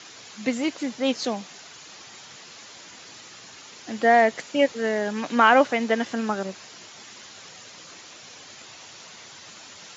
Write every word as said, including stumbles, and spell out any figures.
بزيت الزيتون ده كتير معروف عندنا في المغرب.